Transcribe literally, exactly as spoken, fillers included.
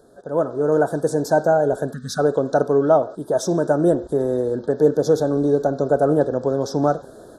Pero bueno, yo creo que la gente sensata y la gente que sabe contar por un lado y que asume también que el P P y el P S O E se han hundido tanto en Cataluña que no podemos sumar,